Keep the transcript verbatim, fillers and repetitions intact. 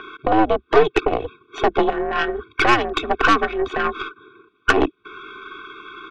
"Lady Blakeney," said the young man, trying to recover himself. "I